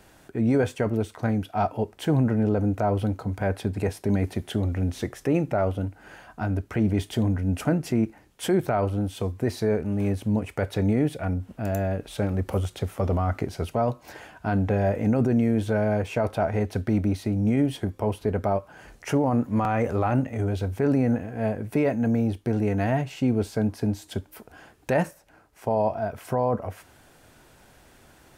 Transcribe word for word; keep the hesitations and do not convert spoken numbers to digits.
U S jobless claims are up two hundred eleven thousand compared to the estimated two hundred sixteen thousand and the previous two hundred twenty-two thousand. So this certainly is much better news, and uh, certainly positive for the markets as well. And uh, in other news, uh, shout out here to B B C News, who posted about Truong My Lan, who is a billion, uh, Vietnamese billionaire. She was sentenced to death for uh, fraud of